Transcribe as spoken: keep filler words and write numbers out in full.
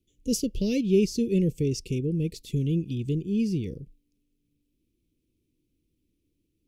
The supplied Yaesu interface cable makes tuning even easier.